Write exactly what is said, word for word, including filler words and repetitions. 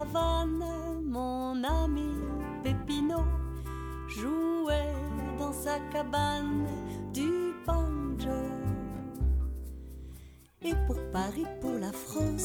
Havane, mon ami Pépinot jouait dans sa cabane du banjo. Et pour Paris, pour la France,